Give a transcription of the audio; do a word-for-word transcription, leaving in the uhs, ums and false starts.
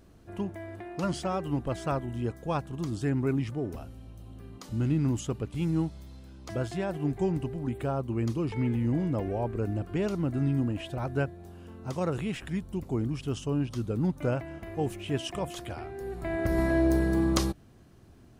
lançado no passado dia quatro de dezembro em Lisboa. Menino no Sapatinho, baseado num conto publicado em dois mil e um na obra Na Berma de Nenhuma Estrada, agora reescrito com ilustrações de Danuta Owsieczkowska.